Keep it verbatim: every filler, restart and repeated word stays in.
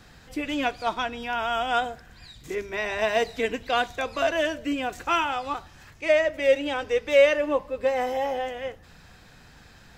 चिड़ियां कहानियां दे मैं चिड़का टब्बर दियां खावां के बेरियां दे बेर मुक गए।